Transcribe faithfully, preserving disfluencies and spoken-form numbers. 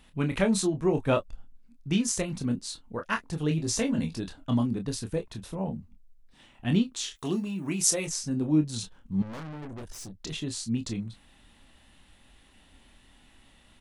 When the council broke up, these sentiments were actively disseminated among the disaffected throng, and each gloomy recess in the woods murmured with seditious meetings.